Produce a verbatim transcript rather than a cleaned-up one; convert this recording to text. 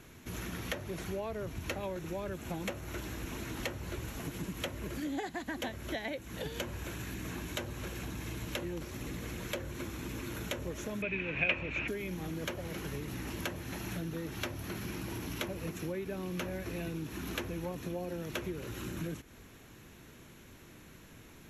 this water-powered water pump. Okay. Is for somebody that has a stream on their property, and they it's way down there, and they want the water up here. There's